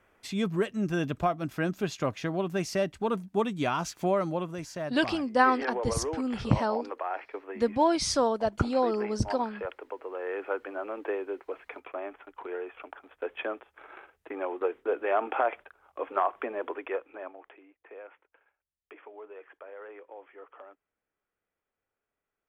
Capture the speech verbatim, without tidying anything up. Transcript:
So you've written to the Department for Infrastructure. What have they said? What have what did you ask for, and what have they said? Looking back? down yeah, at well, the spoon he held, the, the, the boy saw that the oil was gone. Delays. I've been inundated with complaints and queries from constituents. You know, the, the the impact of not being able to get an M O T test before the expiry of your current